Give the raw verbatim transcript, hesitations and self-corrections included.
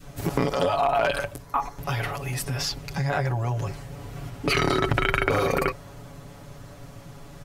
Uh, I gotta release this. I got, I got a real one.